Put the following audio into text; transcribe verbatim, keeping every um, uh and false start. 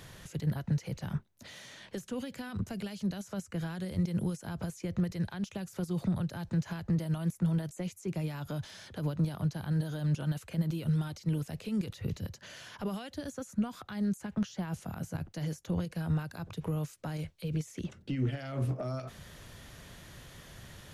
für den Attentäter. Historiker vergleichen das, was gerade in den U S A passiert, mit den Anschlagsversuchen und Attentaten der neunzehnhundertsechziger Jahre. Da wurden ja unter anderem John F. Kennedy und Martin Luther King getötet. Aber heute ist es noch einen Zacken schärfer, sagt der Historiker Mark Updegrove bei A B C. You have, uh